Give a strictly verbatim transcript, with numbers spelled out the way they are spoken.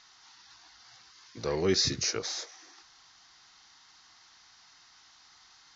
давай сейчас